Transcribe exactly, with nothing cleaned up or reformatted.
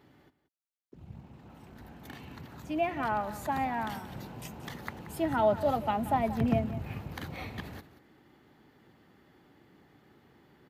今天好晒啊！幸好我做了防晒，今天。